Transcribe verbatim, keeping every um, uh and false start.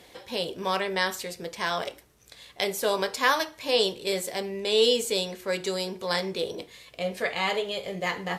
paint, Modern Masters Metallic. And so metallic paint is amazing for doing blending and for adding it in that method.